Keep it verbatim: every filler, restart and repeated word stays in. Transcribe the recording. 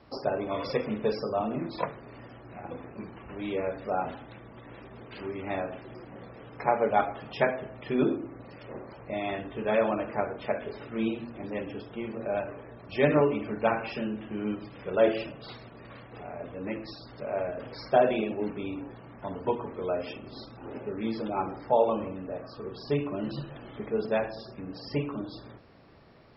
Starting on Second Thessalonians, uh, we have uh, we have covered up to chapter two, and today I want to cover chapter three, and then just give a general introduction to Galatians. Uh, the next uh, study will be on the book of Galatians. The reason I'm following that sort of sequence because that's in sequence